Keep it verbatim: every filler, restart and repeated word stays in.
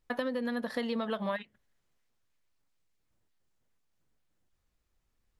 اعتمد ان انا ادخل لي مبلغ معين.